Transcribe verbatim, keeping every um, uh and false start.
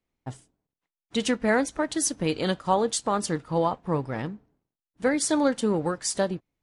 F. Did your parents participate in a college-sponsored co-op program? Very similar to a work-study